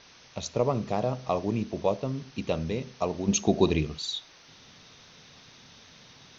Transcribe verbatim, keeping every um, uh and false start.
Es troba encara algun hipopòtam i també alguns cocodrils.